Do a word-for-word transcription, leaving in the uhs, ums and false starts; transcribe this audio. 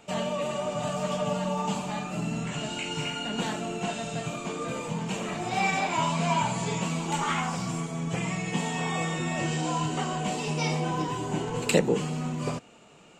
Okay, Bu.